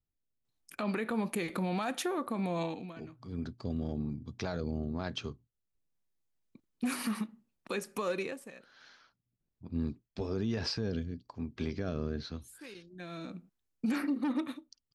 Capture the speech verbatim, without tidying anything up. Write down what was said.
Hombre, como que, como macho o como O- humano. Como, claro, como macho. Pues podría ser. Mm, Podría ser complicado eso. Sí, no.